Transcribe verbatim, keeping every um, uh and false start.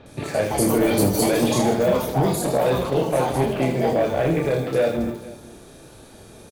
Die Zeit zum Bösen, zum Menschen gehört, muss Gewalt, notfalls mit Gewalt eingedämmt werden.